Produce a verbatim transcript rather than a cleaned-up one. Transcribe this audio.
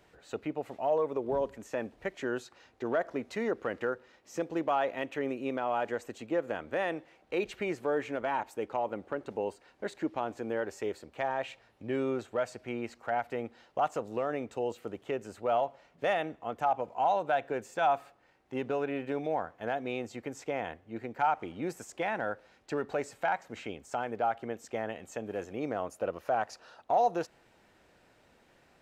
So people from all over the world can send pictures directly to your printer simply by entering the email address that you give them. Then H P's version of apps, they call them printables. There's coupons in there to save some cash, news, recipes, crafting, lots of learning tools for the kids as well. Then on top of all of that good stuff, the ability to do more. And that means you can scan, you can copy, use the scanner to replace a fax machine, sign the document, scan it, and send it as an email instead of a fax. All of this